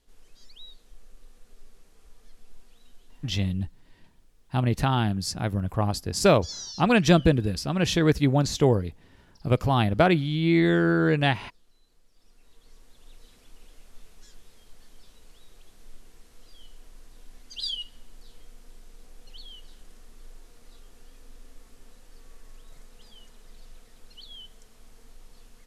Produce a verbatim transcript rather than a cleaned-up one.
Jin, how many times I've run across this. So I'm going to jump into this. I'm going to share with you one story of a client about a year and a half.